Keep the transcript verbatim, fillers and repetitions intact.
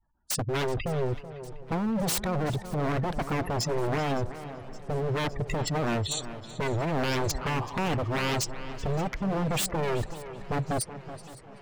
nineteen, Paul discovered there were difficulties in the way when we work to teach others, and realized how hard it was to make them understand what was